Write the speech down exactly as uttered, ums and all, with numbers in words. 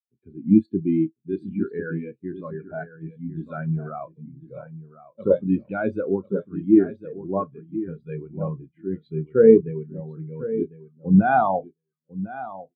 Because it used to be, this is your area, here's all your packages, you design your route, and you design your route. So for these guys that worked there for years, they loved it because they would know the tricks of the trade, they would know where to go. Well, now, well, now